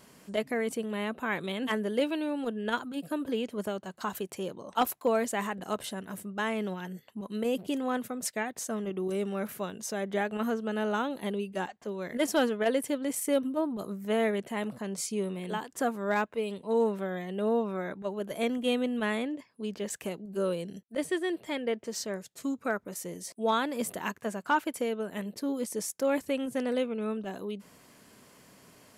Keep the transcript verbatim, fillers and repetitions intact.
decorating my apartment, and the living room would not be complete without a coffee table. Of course, I had the option of buying one, but making one from scratch sounded way more fun, so I dragged my husband along and we got to work. This was relatively simple but very time consuming. Lots of wrapping over and over, but with the end game in mind, we just kept going. This is intended to serve two purposes. One is to act as a coffee table, and two is to store things in the living room that we